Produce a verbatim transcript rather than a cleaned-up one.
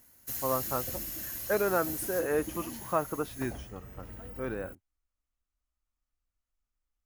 falan kanka. En önemlisi e, çocukluk arkadaşı diye düşünüyorum kanka. Öyle yani.